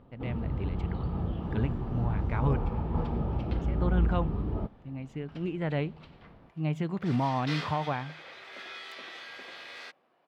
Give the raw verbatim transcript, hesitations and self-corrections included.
sẽ đem lại tỷ lệ chuyển đổi click mua hàng cao hơn, sẽ tốt hơn không? Thì ngày xưa cũng nghĩ ra đấy, thì ngày xưa cũng thử mò nhưng khó quá.